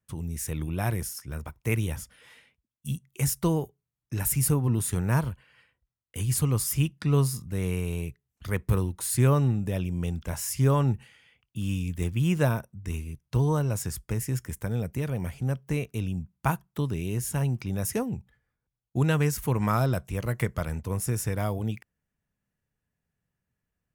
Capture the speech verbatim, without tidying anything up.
unicelulares, las bacterias. Y esto las hizo evolucionar e hizo los ciclos de reproducción, de alimentación y de vida de todas las especies que están en la Tierra. Imagínate el impacto de esa inclinación. Una vez formada la Tierra, que para entonces era única,